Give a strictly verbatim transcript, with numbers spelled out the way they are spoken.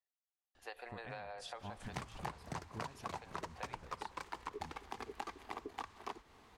زي فيلم ذا شاوشانك ريدمشن، فيلم تاريخي.